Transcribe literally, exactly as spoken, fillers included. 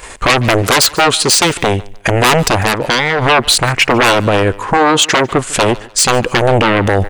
Cardman thus close to safety, and then to have all hope snatched away by a cruel stroke of fate seemed unendurable.